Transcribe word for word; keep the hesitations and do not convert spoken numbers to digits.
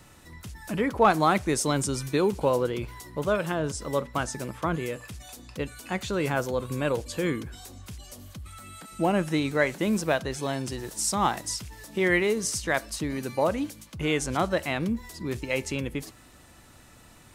I do quite like this lens's build quality. Although it has a lot of plastic on the front here, it actually has a lot of metal too. One of the great things about this lens is its size. Here it is strapped to the body. Here's another M with the eighteen to fifty